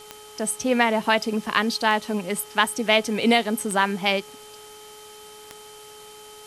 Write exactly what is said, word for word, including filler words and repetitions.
Das Thema der heutigen Veranstaltung ist, was die Welt im Inneren zusammenhält.